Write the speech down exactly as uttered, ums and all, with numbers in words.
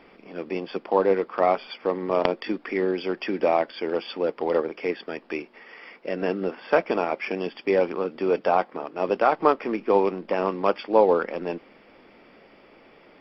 you know, being supported across from uh, two piers or two docks or a slip or whatever the case might be. And then the second option is to be able to do a dock mount. Now the dock mount can be going down much lower and then